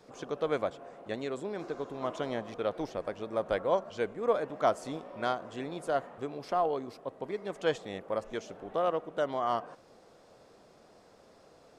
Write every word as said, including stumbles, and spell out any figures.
przygotowywać. Ja nie rozumiem tego tłumaczenia dziś ratusza, także dlatego, że Biuro Edukacji na dzielnicach wymuszało już odpowiednio wcześniej, po raz pierwszy półtora roku temu, a